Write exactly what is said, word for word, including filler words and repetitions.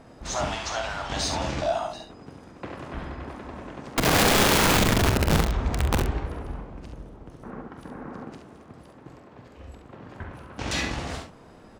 Friendly Predator missile inbound.